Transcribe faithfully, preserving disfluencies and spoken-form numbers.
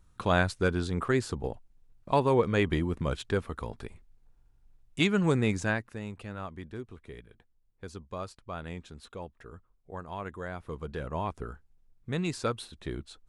class that is increasable, although it may be with much difficulty. Even when the exact thing cannot be duplicated, as a bust by an ancient sculptor or an autograph of a dead author, many substitutes